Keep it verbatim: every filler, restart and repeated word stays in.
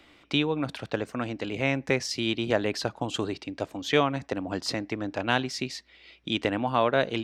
En nuestros teléfonos inteligentes, Siri y Alexa con sus distintas funciones, tenemos el Sentiment Analysis y tenemos ahora el